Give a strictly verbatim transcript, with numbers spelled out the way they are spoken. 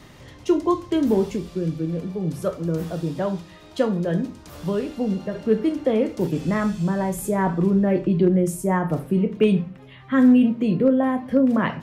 Trung Quốc tuyên bố chủ quyền với những vùng rộng lớn ở Biển Đông, chồng lấn với vùng đặc quyền kinh tế của Việt Nam, Malaysia, Brunei, Indonesia và Philippines. Hàng nghìn tỷ đô la thương mại